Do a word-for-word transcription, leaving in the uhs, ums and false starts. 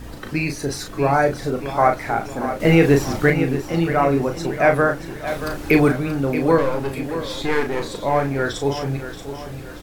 Please subscribe to the podcast, and if any of this is bringing you any value whatsoever, it would mean the world if you could share this on your social media.